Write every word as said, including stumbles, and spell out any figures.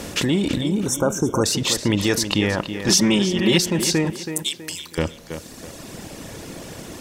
Шли и ставшие классическими детские змеи-лестницы и бинго.